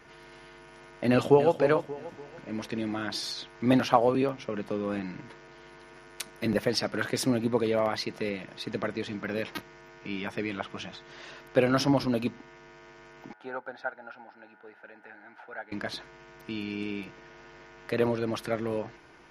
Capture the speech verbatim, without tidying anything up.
en el juego, pero hemos tenido más menos agobio, sobre todo en, en defensa. Pero es que es un equipo que llevaba siete, siete partidos sin perder y hace bien las cosas. Pero no somos un equipo... Quiero pensar que no somos un equipo diferente en fuera que en casa. Y queremos demostrarlo